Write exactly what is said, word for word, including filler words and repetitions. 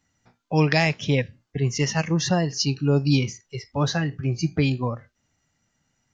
Olga de Kiev, princesa rusa del siglo diez, esposa del príncipe Igor.